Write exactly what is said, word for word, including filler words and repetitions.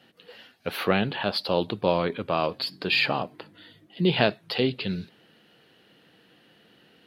A friend has told the boy about the shop, and he had taken